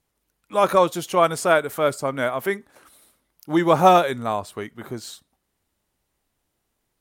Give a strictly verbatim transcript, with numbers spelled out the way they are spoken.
like I was just trying to say it the first time there, I think we were hurting last week because